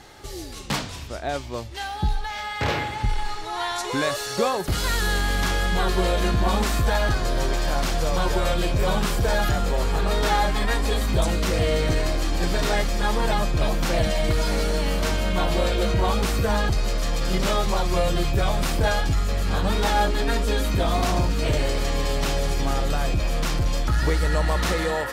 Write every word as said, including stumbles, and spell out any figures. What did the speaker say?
Forever. Let's go. My world it won't stop. My world it don't stop. I'm alive and I just don't care. Living life now without no fear. My world it won't stop. You know my world it don't stop. I'm alive and I just don't care. It's my life. Waiting on my payoff.